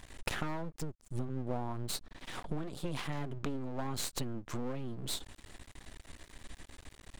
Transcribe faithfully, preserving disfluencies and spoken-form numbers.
counted them once when he had been lost in dreams.